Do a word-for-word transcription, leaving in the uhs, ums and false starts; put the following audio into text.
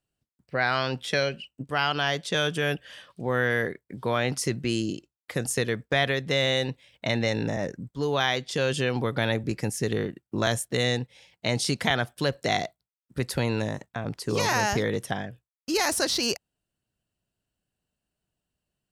brown children, brown-eyed children were going to be considered better than, and then the blue-eyed children were going to be considered less than. And she kind of flipped that between the um, two yeah. over a period of time. Yeah, so she